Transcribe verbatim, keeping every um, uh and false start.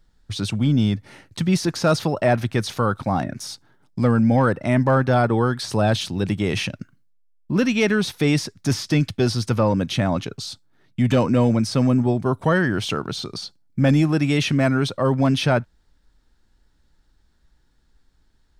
resources we need to be successful advocates for our clients. Learn more at ambar.org slash litigation. Litigators face distinct business development challenges. You don't know when someone will require your services. Many litigation matters are one-shot